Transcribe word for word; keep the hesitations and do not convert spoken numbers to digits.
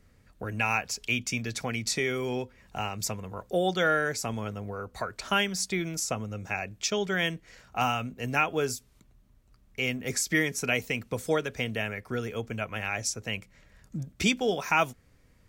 were not eighteen to twenty-two. Um, some of them were older. Some of them were part-time students. Some of them had children. Um, and that was an experience that I think before the pandemic really opened up my eyes to think people have